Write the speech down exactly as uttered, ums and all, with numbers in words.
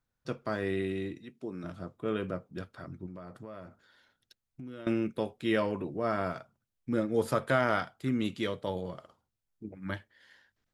จะไปญี่ปุ่นนะครับก็เลยแบบอยากถามคุณบาสว่าเมืองโตเกียวหรือว่าเมืองโอซาก้าที่มีเกียวโตอ่ะงงไหม